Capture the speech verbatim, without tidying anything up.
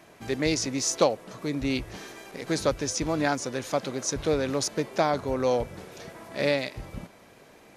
Dei mesi di stop, quindi eh, questo a testimonianza del fatto che il settore dello spettacolo è